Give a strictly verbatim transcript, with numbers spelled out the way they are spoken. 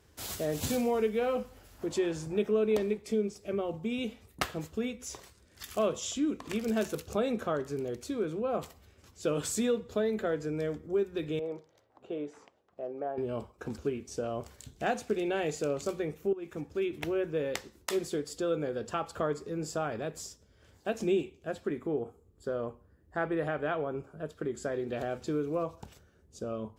And two more to go, which is Nickelodeon Nicktoons M L B complete. Oh shoot, it even has the playing cards in there too as well. So sealed playing cards in there with the game case and manual complete. So that's pretty nice. So something fully complete with the insert still in there, the Topps cards inside. That's that's neat. That's pretty cool. So happy to have that one. That's pretty exciting to have too as well. So